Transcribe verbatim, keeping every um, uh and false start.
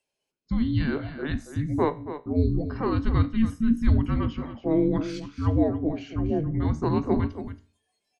对也还行吧。我我看了这个第四季，我真的是好失望，好失望，我没有想到他会